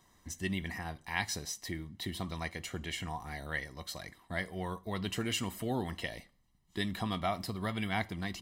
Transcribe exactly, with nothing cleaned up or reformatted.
didn't even have access to to something like a traditional I R A, it looks like, right? Or or the traditional four oh one k didn't come about until the Revenue Act of nineteen